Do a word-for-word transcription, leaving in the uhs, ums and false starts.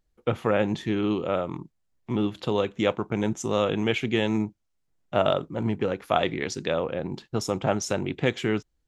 a friend who um, moved to like the Upper Peninsula in Michigan, uh, maybe like five years ago, and he'll sometimes send me pictures